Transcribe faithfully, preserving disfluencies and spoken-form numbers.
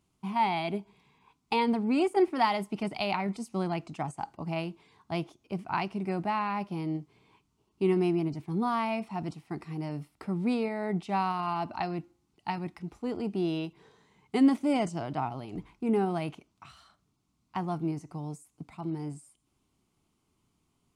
head. And the reason for that is because A, I just really like to dress up, okay? Like if I could go back and, you know, maybe in a different life, have a different kind of career, job, I would, I would completely be in the theater, darling. You know, like, ugh, I love musicals. The problem is